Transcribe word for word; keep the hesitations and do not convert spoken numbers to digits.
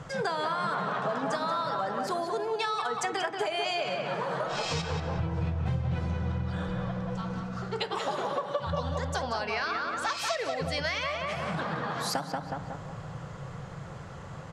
나 완전 완소 훈녀 얼짱들 같아. 언제적 말이야? 쌉소리 오지네? 쌉쌉쌉